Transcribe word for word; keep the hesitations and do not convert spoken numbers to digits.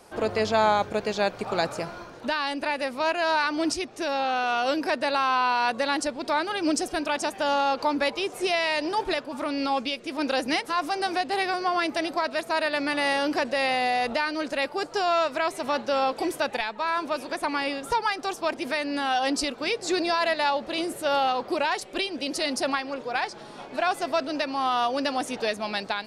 Proteja, proteja articulația. Da, într-adevăr, am muncit încă de la, de la începutul anului, muncesc pentru această competiție, nu plec cu vreun obiectiv îndrăzneț, având în vedere că nu m-am mai întâlnit cu adversarele mele încă de, de anul trecut, vreau să văd cum stă treaba. Am văzut că s-au mai, s-au mai întors sportive în, în circuit, junioarele au prins curaj, prind din ce în ce mai mult curaj, vreau să văd unde mă, unde mă situez momentan.